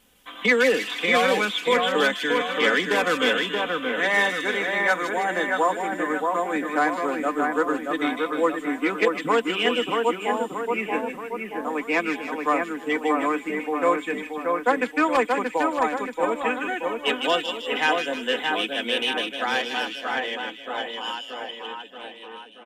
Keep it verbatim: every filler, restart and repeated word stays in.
Here is K I O S Sports Director Gary Detterman. And good evening, everyone, and welcome to Roscoe. It's time for another River City Sports Review. Getting toward the end of the football season. Alexander's across the table, North East coaches. Starting to feel like football, coaches. It was, it has been this week. I mean, even Friday, Friday, Friday, Friday.